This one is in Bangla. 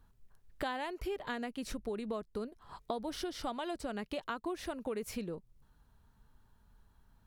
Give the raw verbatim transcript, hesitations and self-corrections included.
কারান্থের আনা কিছু পরিবর্তন অবশ্য সমালোচনাকে আকর্ষণ করেছিল।